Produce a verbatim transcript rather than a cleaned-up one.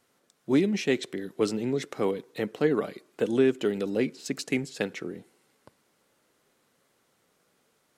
William Shakespeare was an English poet and playwright that lived during the late sixteenth century.